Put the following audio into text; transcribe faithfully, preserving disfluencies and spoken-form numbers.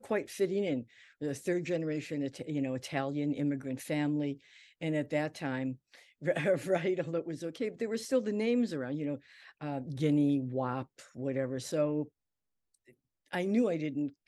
quite fitting in. The third generation, you know, Italian immigrant family. And at that time, right, although it was okay, but there were still the names around, you know, uh, Guinea, W A P, whatever. So I knew I didn't